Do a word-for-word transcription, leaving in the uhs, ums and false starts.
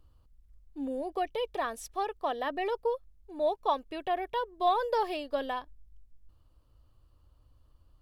ମୁଁ ଗୋଟେ ଟ୍ରାନ୍ସଫର କଲାବେଳକୁ ମୋ' କମ୍ପ୍ୟୁଟରଟା ବନ୍ଦ ହେଇଗଲା ।